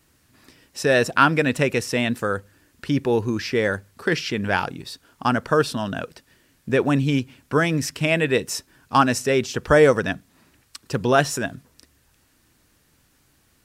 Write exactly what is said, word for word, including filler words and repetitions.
says, I'm going to take a stand for people who share Christian values on a personal note. That when he brings candidates on a stage to pray over them, to bless them,